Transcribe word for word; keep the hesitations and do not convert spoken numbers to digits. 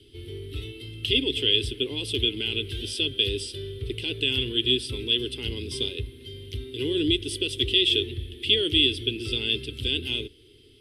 Cable trays have been also been mounted to the sub-base to cut down and reduce on labor time on the site. In order to meet the specification, the P R V has been designed to vent out of